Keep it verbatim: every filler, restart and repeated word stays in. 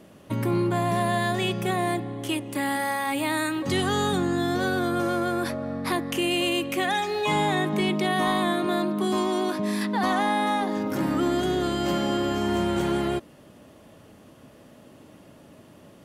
Kembalikan kita yang dulu, hakikatnya tidak mampu aku.